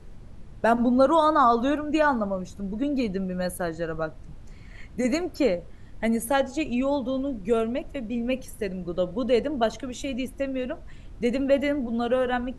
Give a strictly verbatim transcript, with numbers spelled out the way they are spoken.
Ben bunları o an ağlıyorum diye anlamamıştım. Bugün girdim bir mesajlara baktım. Dedim ki hani sadece iyi olduğunu görmek ve bilmek istedim Guda. Bu dedim, başka bir şey de istemiyorum. Dedim ve dedim bunları öğrenmek